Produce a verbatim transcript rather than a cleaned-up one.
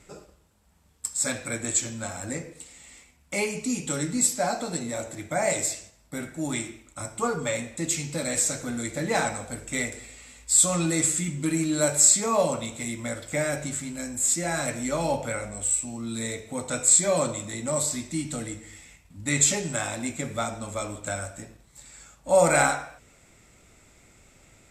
sempre decennale, e i titoli di Stato degli altri paesi, per cui attualmente ci interessa quello italiano, perché sono le fibrillazioni che i mercati finanziari operano sulle quotazioni dei nostri titoli decennali che vanno valutate. Ora,